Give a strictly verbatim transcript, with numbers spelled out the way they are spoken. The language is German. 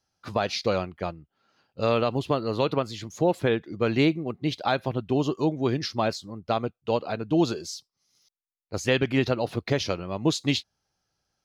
Quatsch steuern kann. Äh, da muss man, da sollte man sich im Vorfeld überlegen und nicht einfach eine Dose irgendwo hinschmeißen und damit dort eine Dose ist. Dasselbe gilt halt auch für Cacher. Man muss nicht